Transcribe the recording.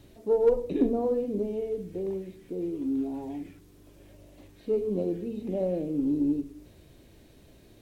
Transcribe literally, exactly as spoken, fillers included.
voor nooit meer beste jaar. Ze nebisch mij niet.